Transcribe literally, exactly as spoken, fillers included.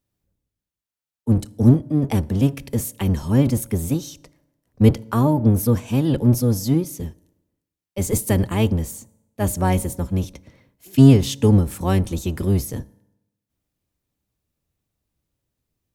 Und unten erblickt es ein holdes Gesicht, mit Augen so hell und so süße. Es ist sein eigenes, das weiß es noch nicht, viel stumme, freundliche Grüße.